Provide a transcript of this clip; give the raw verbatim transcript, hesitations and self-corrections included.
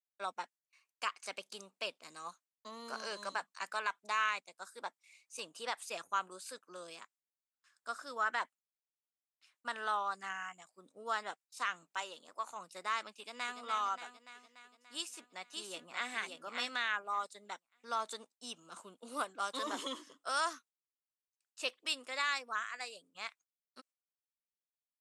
เราแบบกะจะไปกินเป็ดอะเนาะอืก็เออก็แบบมอะก็รับได้แต่ก็คือแบบสิ่งที่แบบเสียความรู้สึกเลยอะก็คือว่าแบบมันรอนานอะคุณอ้วนแบบสั่งไปอย่างเงี้ยกว่าของจะได้บางทีก็นั่งรอแบบยี่สิบนาทีอย่างเงี้ยอาหารก็ไม่มารอจนแบบรอจนอิ่มอะคุณอ้วนรอจนแบบเออเช็กบิลก็ได้วะอะไรอย่างเงี้ย